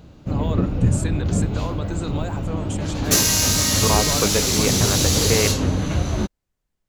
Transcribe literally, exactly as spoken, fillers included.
نهار تحسن، بس انت اول ما تنزل الميه حرفيا ما بتشوفش حاجه. صباح الفل يا كبير، انا بتشاف.